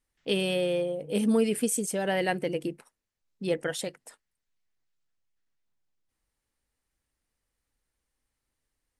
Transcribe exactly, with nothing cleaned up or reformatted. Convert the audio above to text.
eh, es muy difícil llevar adelante el equipo y el proyecto.